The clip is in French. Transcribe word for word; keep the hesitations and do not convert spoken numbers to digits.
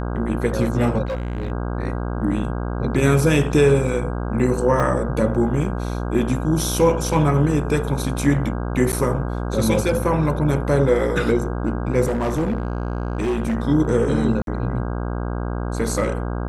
Oui, effectivement. Oui. Béhanzin était le roi d'Abomey et du coup, son, son armée était constituée de, de femmes. Ce sont ces femmes-là qu'on appelle euh, les, les Amazones. Et du coup, euh, Hmm, d'accord. c'est ça.